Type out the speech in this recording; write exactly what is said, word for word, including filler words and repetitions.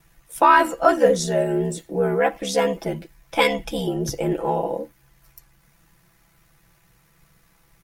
Five other zones were represented, ten teams in all.